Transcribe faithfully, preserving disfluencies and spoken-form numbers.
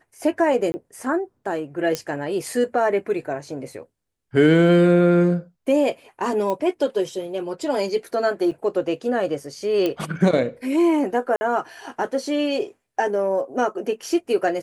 世界でさん体ぐらいしかないスーパーレプリカらしいんですよ。へえ。で、あの、ペットと一緒にね、もちろんエジプトなんて行くことできないですし、はい。ええだから、私、あの、まあ、歴史っていうかね、